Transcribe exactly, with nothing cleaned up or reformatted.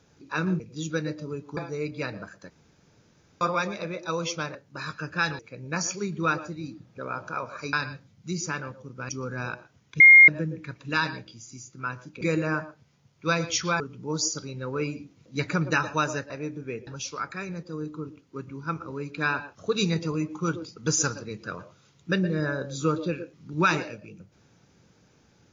ئەم دژ بەنەتەوەی کوردەیە گیان بەختە بەڕوانی ئەبێ ئەوەشمان بە حەقەکان کە نەسڵی دواتری لەواقع و حەیوان دیسانەوە قوربان جۆرە بن کە پلانێکی سیستماتیک گەلە دوای چوار بۆ سڕینەوەی یەکەم داخوازە ئەبێ ببێت مەشروعەکانی نەتەوەی کورد و دووهەم ئەوەی کە خودی نەتەوەی کورد بسڕدرێتەوە. من زۆرتر وای ئەبینم